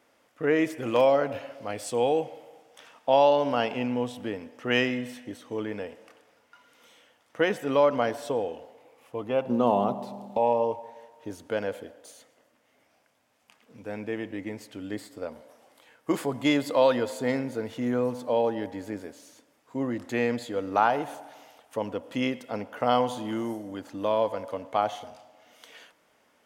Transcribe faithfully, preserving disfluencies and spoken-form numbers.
Praise the Lord, my soul. All my inmost being, praise his holy name. Praise the Lord, my soul. Forget not all his benefits. And then David begins to list them. Who forgives all your sins and heals all your diseases? Who redeems your life from the pit and crowns you with love and compassion?